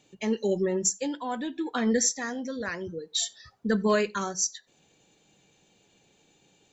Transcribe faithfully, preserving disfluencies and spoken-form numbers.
and omens in order to understand the language, the boy asked.